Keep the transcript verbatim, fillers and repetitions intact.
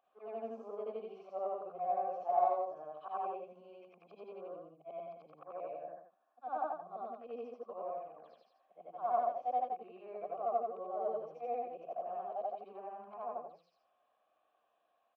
Human solidity spoke of Aristotle's of highest need continually bent and rare, not among basic corridors, that not expect to be heard above or below the staircase that wound up to round towers.